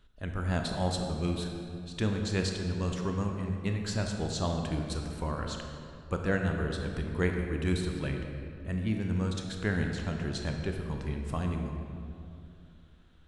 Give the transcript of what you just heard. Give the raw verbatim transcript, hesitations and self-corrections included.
and perhaps also the moose, still exist in the most remote and inaccessible solitudes of the forest, but their numbers have been greatly reduced of late, and even the most experienced hunters have difficulty in finding them.